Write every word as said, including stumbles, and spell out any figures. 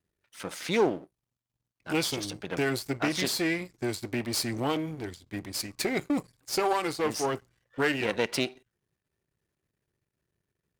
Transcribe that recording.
for fuel. That's Listen, just a bit of, there's the B B C, just, there's the B B C One, there's the B B C Two, so on and so forth. Radio. Yeah, they're te-